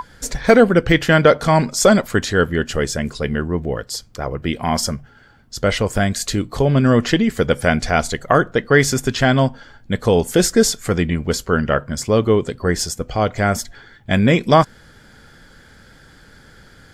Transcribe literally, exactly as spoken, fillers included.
Head over to patreon dot com, sign up for a tier of your choice, and claim your rewards. That would be awesome. Special thanks to Coleman Rochitty for the fantastic art that graces the channel, Nicole Fiskus for the new Whisper in Darkness logo that graces the podcast, and Nate Loss